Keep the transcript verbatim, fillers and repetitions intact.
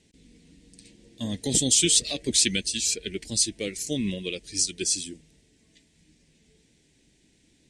Un consensus approximatif est le principal fondement de la prise de décision.